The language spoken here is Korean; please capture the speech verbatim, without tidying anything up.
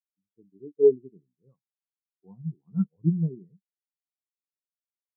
남편들을 떠올리게 되는데요. 보안이 워낙 어린 나이에